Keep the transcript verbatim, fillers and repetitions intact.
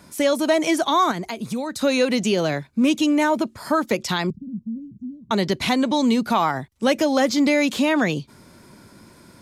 Sales event is on at your Toyota dealer, making now the perfect time on a dependable new car, like a legendary Camry.